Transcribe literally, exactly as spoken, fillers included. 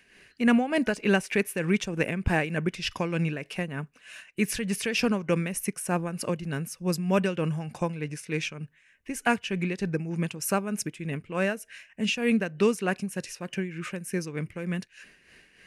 In a moment that illustrates the reach of the empire in a British colony like Kenya, its registration of domestic servants ordinance was modelled on Hong Kong legislation. This act regulated the movement of servants between employers, ensuring that those lacking satisfactory references of employment